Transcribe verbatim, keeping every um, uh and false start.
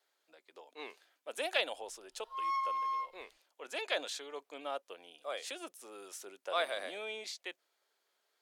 だけど、うんまあ、前回の放送でちょっと言ったんだけど、うん、俺前回の収録の後に手術するために入院して